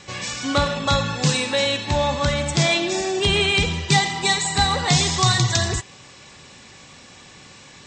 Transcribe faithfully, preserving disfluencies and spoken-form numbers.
默默回味過去情誼，日日收起關進。